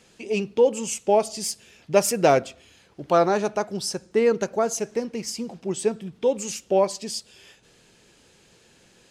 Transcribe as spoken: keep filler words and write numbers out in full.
em todos os postes da cidade. O Paraná já está com setenta por cento, quase setenta e cinco por cento de todos os postes